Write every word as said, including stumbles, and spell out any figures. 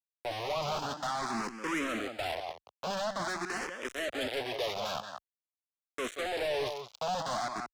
one hundred thousand or three hundred thousand. It happens every day. It's happening every day now. So some of those, some of our